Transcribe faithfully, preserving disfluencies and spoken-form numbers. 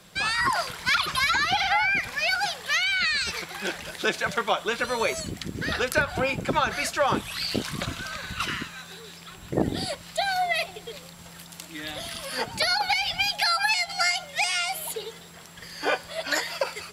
Ow! I got hurt really bad! Lift up her butt. Lift up her waist. Lift up, Bree. Come on, be strong. Don't make me. Yeah. Don't make me go in like this.